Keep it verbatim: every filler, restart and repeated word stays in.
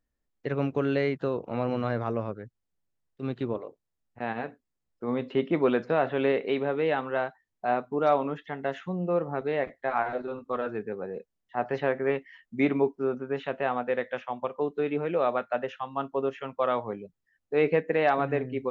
এরকম করলেই তো আমার মনে হয় ভালো হবে। তুমি কি বলো? হ্যাঁ, তুমি ঠিকই বলেছো। আসলে এইভাবেই আমরা আহ, পুরা অনুষ্ঠানটা সুন্দরভাবে একটা আয়োজন করা যেতে পারে। সাথে সাথে বীর মুক্তিযোদ্ধাদের সাথে আমাদের একটা সম্পর্কও তৈরি হইলো, আবার তাদের সম্মান প্রদর্শন করাও হইলো। তো এক্ষেত্রে আমাদের হুম, কি